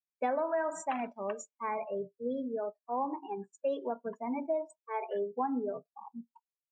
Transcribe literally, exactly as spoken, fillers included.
Delaware senators had a three-year term and state representatives had a one-year term.